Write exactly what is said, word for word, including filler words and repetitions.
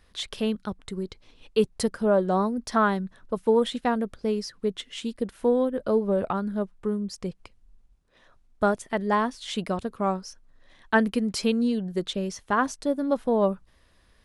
She came up to it. It took her a long time before she found a place which she could ford over on her broomstick. But at last she got across, and continued the chase faster than before.